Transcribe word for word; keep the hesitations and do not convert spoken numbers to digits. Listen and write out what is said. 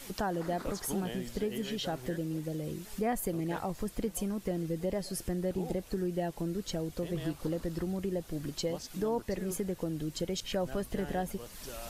totale de aproximativ treizeci și șapte de mii de lei. De asemenea, au fost reținute în vederea suspendării dreptului de a conduce autovehicule pe drumurile publice două permise de conducere și au fost retrase